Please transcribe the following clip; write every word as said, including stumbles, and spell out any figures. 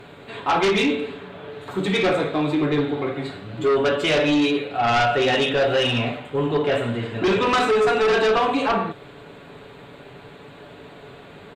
आगे भी कुछ भी कर सकता हूँ उसी मटेरियल को पढ़ के। जो बच्चे अभी तैयारी कर रहे हैं उनको क्या संदेश देना? बिल्कुल मैं सजेशन देना चाहता हूँ कि अब